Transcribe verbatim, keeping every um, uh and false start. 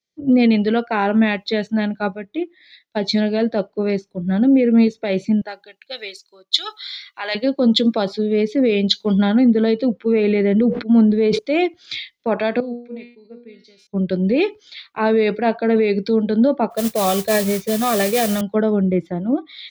నేనిందులో కారం యాడ్ చేస్తున్నాను కాబట్టి పచ్చిమిరపకాయలు తక్కువ వేసుకుంటున్నాను. మీరు మీ స్పైసీని తగ్గట్టుగా వేసుకోవచ్చు. అలాగే కొంచెం పసుపు వేసి వేయించుకుంటున్నాను. ఇందులో అయితే ఉప్పు వేయలేదండి. ఉప్పు ముందు వేస్తే పొటాటో ఉప్పుని ఎక్కువగా పీల్చేసుకుంటుంది. ఆ వేపుడు అక్కడ వేగుతూ ఉంటుందో పక్కన పాలు కాచేసాను. అలాగే అన్నం కూడా వండేసాను.